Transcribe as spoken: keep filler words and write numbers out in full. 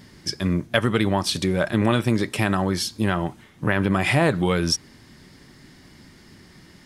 And everybody wants to do that. And one of the things that Ken always, you know, rammed in my head was